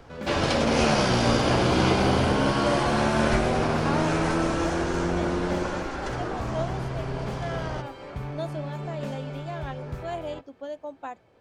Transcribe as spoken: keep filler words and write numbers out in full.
No sé, una salida y digan algo, tú puedes reír, tú puedes compartir.